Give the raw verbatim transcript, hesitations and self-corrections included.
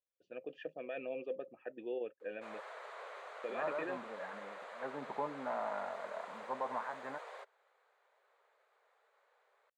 بس أنا كنت شافها معاه إن هو مضبّط مع حد جوّه والكلام ده، لأ فبعد كده لازم يعني لازم تكون مضبّط مع حد هناك